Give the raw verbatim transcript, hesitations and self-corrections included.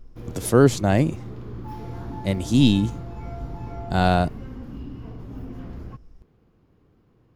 the first night, and he uh,